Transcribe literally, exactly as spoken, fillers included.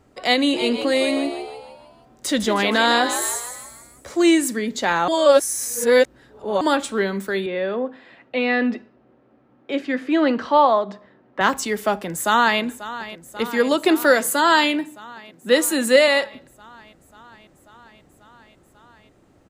Any inkling to join us, please reach out. So much room for you. And if you're feeling called, that's your fucking sign. If you're looking for a sign, this is it.